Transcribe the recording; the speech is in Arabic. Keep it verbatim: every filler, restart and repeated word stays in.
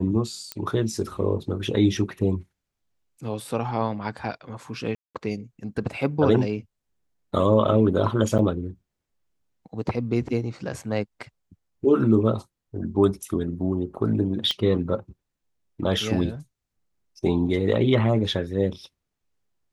النص وخلصت خلاص، مفيش اي شوك تاني. هو الصراحة معاك حق، ما فيهوش اي شك تاني. انت بتحبه طب ولا انت؟ ايه؟ اه اوي، ده احلى سمك ده. وبتحب ايه تاني في الاسماك؟ كله بقى، البولتي والبوني كل الاشكال بقى، مشوي، يا سنجاري، اي حاجه شغال.